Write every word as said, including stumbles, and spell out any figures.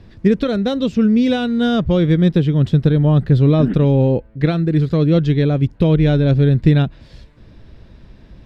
Direttore, andando sul Milan, poi ovviamente ci concentreremo anche sull'altro grande risultato di oggi, che è la vittoria della Fiorentina